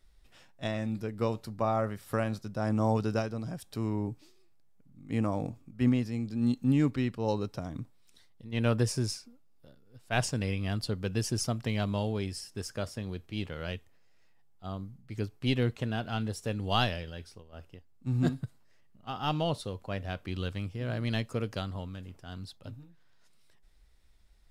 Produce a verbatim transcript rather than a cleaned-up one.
and uh, go to bar with friends that I know, that I don't have to, you know, be meeting the n new people all the time. And, you know, this is a fascinating answer, but this is something I'm always discussing with Peter, right? Um, because Peter cannot understand why I like Slovakia. Mm-hmm. I'm also quite happy living here. I mean, I could have gone home many times, but mm-hmm.